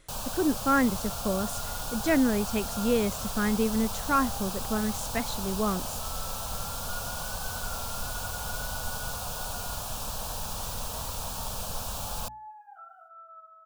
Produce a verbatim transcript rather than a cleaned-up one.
I couldn't find it, of course. It generally takes years to find even a trifle that one especially wants.